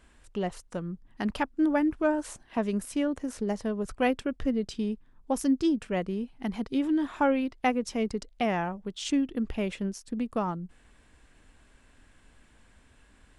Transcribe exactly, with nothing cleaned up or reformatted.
left them, and Captain Wentworth, having sealed his letter with great rapidity, was indeed ready, and had even a hurried, agitated air which shewed impatience to be gone.